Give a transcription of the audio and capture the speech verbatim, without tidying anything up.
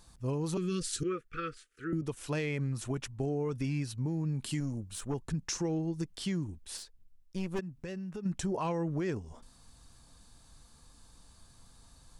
Those of us who have passed through the flames which bore these moon cubes will control the cubes, even bend them to our will.